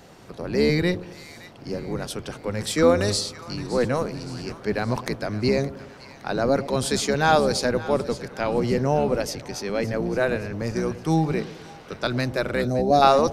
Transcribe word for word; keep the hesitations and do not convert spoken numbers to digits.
Porto Alegre y algunas otras conexiones, y bueno, y esperamos que también, al haber concesionado ese aeropuerto que está hoy en obras y que se va a inaugurar en el mes de octubre, totalmente renovado,